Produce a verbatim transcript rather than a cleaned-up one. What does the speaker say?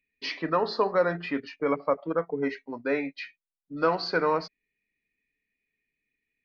que não são garantidos pela fatura correspondente não serão aceitos.